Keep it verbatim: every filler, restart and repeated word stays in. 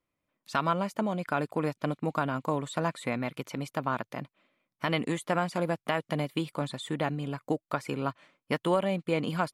Samanlaista Monika oli kuljettanut mukanaan koulussa läksyjen merkitsemistä varten. Hänen ystävänsä olivat täyttäneet vihkonsa sydämillä, kukkasilla ja tuoreimpien